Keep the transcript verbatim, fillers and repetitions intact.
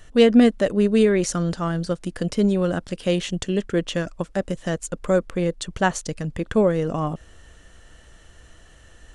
We admit that we weary sometimes of the continual application to literature of epithets appropriate to plastic and pictorial art.